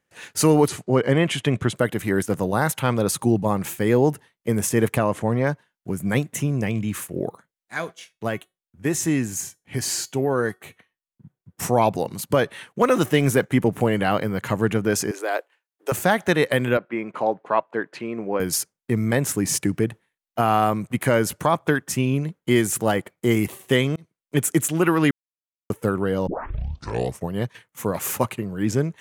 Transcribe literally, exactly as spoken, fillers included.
So what's what, an interesting perspective here is that the last time that a school bond failed in the state of California was nineteen ninety-four. Ouch. Like, this is historic problems. But one of the things that people pointed out in the coverage of this is that the fact that it ended up being called Prop thirteen was immensely stupid, um, because Prop thirteen is like a thing. It's it's literally the third rail California for a fucking reason.